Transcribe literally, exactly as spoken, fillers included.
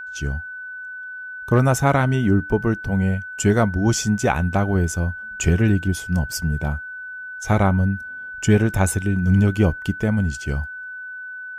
것이지요. 그러나 사람이 율법을 통해 죄가 무엇인지 안다고 해서 죄를 이길 수는 없습니다. 사람은 죄를 다스릴 능력이 없기 때문이지요.